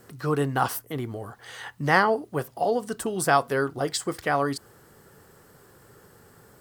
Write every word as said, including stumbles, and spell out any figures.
good enough anymore. Now, with all of the tools out there, like Swift Galleries,